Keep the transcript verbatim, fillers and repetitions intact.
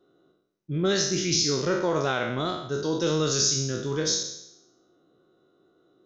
M'és difícil recordar-me de totes les assignatures.